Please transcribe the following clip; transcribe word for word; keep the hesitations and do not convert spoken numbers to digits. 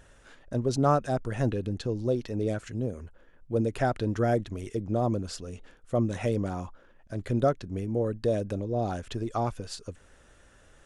and was not apprehended until late in the afternoon, when the captain dragged me ignominiously from the haymow and conducted me more dead than alive to the office of